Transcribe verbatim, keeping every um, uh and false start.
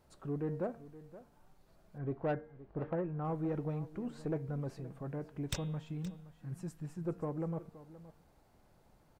extruded the required profile. Now we are going to select the machine. For that, click on machine, and since this is the problem of